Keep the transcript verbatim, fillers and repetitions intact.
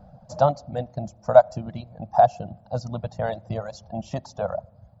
Stunt Menken's productivity and passion as a libertarian theorist and shit-stirrer.